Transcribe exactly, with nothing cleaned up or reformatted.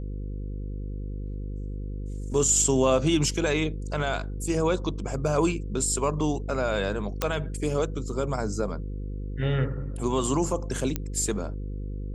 بص، هو في مشكله ايه، انا في هوايات كنت بحبها قوي، بس برضو انا يعني مقتنع في هوايات بتتغير مع الزمن، امم. بيبقى ظروفك تخليك تسيبها.